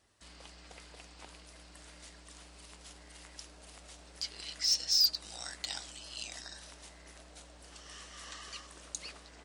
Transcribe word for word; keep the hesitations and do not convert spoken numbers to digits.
to exist more down here.